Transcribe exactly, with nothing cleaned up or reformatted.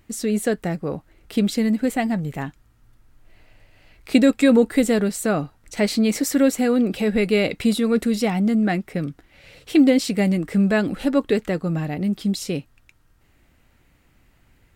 수 있었다고 김 씨는 회상합니다. 기독교 목회자로서 자신이 스스로 세운 계획에 비중을 두지 않는 만큼 힘든 시간은 금방 회복됐다고 말하는 김 씨.